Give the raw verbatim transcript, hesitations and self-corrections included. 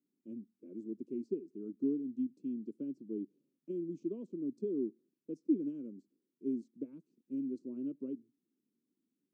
And that is what the case is. They're a good and deep team defensively. And we should also know, too, that Steven Adams is back in this lineup, right?